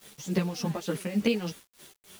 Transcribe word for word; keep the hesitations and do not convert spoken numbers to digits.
demos un paso al frente y nos